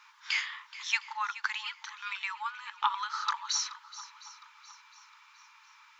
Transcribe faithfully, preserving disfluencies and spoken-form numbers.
Егор Крид, миллионы алых роз.